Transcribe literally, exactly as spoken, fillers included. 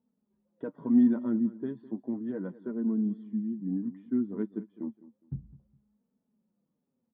quatre mille invités sont conviés à la cérémonie suivie d'une luxueuse réception.